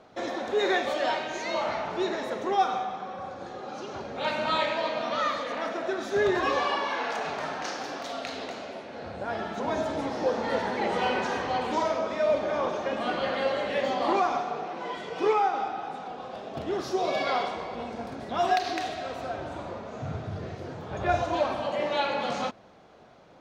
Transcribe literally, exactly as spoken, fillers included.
Двигайся! Двигайся! Фронт! Просто держи его! Да, не фронт не выходит. Фронт, влево-вправо, фронт! Фронт! И ушел сразу! Молодец, красавец! Опять фронт!